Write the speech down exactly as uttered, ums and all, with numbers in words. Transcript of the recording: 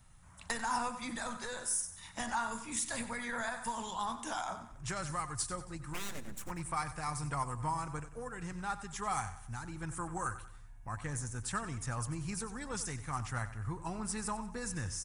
And I hope you know this, and I hope you stay where you're at for a long time. Judge Robert Stokely granted a twenty-five thousand dollars bond, but ordered him not to drive, not even for work. Marquez's attorney tells me he's a real estate contractor who owns his own business.